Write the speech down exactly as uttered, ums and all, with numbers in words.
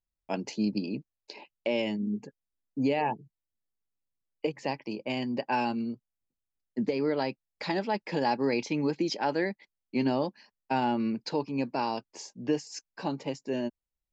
on T V. And yeah, exactly. And um, they were like kind of like collaborating with each other, you know, um, talking about this contestant